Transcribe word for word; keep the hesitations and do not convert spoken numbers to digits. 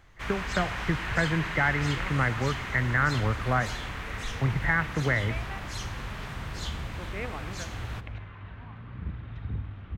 Still felt his presence guiding me through my work and non-work life. When he passed away,